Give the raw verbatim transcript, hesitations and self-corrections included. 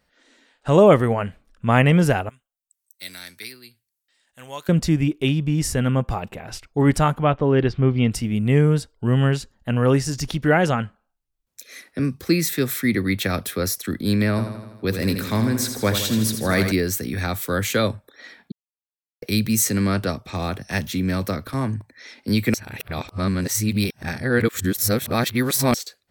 Hello everyone, my name is Adam. And I'm Bailey. And welcome to the A B Cinema Podcast, where we talk about the latest movie and T V news, rumors, and releases to keep your eyes on. And please feel free to reach out to us through email with any comments, questions, or ideas that you have for our show. a b cinema dot pod at gmail dot com. And you can at